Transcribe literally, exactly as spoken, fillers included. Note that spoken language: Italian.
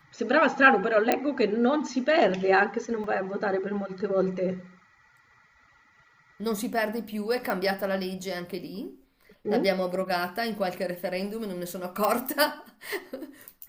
Sembrava strano, però leggo che non si perde anche se non vai a votare per molte volte. Non si perde più, è cambiata la legge anche lì. Mm? L'abbiamo abrogata in qualche referendum, non ne sono accorta.